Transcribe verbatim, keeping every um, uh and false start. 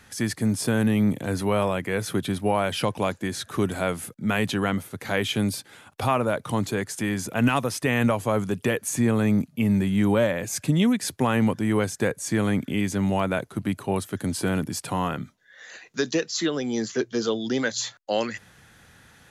is concerning as well, I guess, which is why a shock like this could have major ramifications. Part of that context is another standoff over the debt ceiling in the U S. Can you explain what the U S debt ceiling is and why that could be cause for concern at this time? The debt ceiling is that there's a limit on